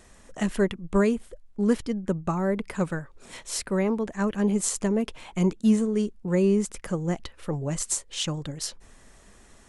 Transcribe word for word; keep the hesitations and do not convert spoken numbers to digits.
effort, Braith lifted the barred cover, scrambled out on his stomach, and easily raised Colette from West's shoulders.